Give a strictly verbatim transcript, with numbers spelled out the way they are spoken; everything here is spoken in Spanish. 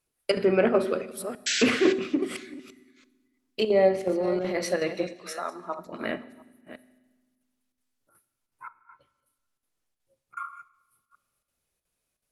El primero es Josué. Y el segundo es ese de qué excusa vamos a poner.